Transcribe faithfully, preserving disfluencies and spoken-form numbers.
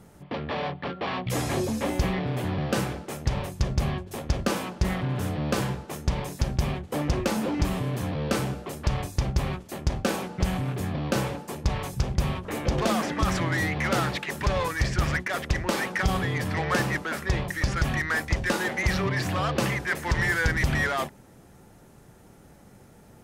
Muzikálni instrumenti bez nikakvih sentimenti, televizori slatki, deformirani pirati.